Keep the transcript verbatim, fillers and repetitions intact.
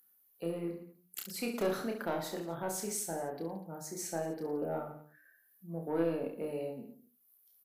איזושהי טכניקה של מהסי סיידו, מהסי סיידו היה מורה